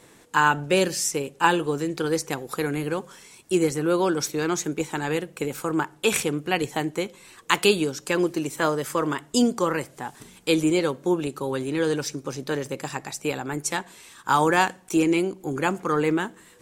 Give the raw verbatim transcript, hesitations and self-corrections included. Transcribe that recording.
a verse algo dentro de este agujero negro y desde luego los ciudadanos empiezan a ver que de forma ejemplarizante aquellos que han utilizado de forma incorrecta el dinero público o el dinero de los impositores de Caja Castilla-La Mancha ahora tienen un gran problema